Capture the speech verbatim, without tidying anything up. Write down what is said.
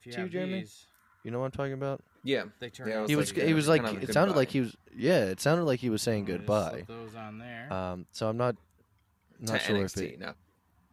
to you, Jeremy? These, you know what I'm talking about? Yeah, they turned. Yeah, he was. Like, he was like. It goodbye. sounded like he was. Yeah, it sounded like he was saying goodbye. Those on there. Um. So I'm not. Not to sure N X T, if it. No.